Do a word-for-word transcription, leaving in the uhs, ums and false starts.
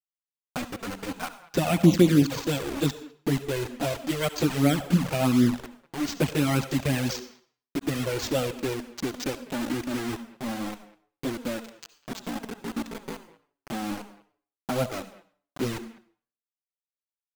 So I can quickly uh, just briefly, uh, you're absolutely right. Um, especially R S D K is getting very slow to, to accept uh, any uh, uh, however, the